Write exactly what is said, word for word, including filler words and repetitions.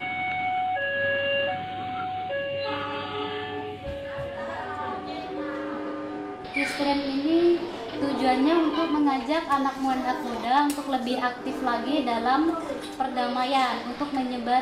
Restrain ini tujuannya untuk mengajak anak muda untuk lebih aktif lagi dalam perdamaian, untuk menyebar